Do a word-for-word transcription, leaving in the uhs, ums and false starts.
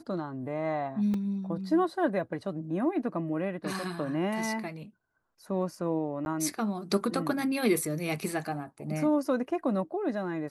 トなんで、うんうんこっちうん。の人だとやっぱりちょっと匂いとか漏れるとちょっとああ、確かね、に。そうそう、なんしかも独特なうん。匂いですよね、焼き魚ってね。そうそう、で、結構残るじゃないです